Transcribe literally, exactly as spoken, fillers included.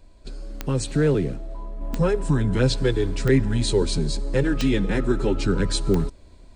Australia. Prime for investment in trade resources, energy and agriculture export.